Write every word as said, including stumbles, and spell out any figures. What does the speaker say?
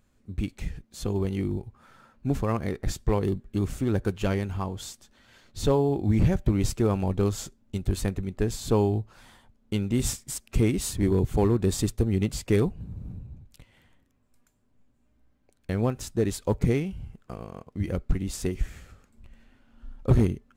big. So when you move around and explore, it, you'll feel like a giant house. So we have to rescale our models into centimeters. So in this case, we will follow the system unit scale. And once that is okay, uh, we are pretty safe. Okay,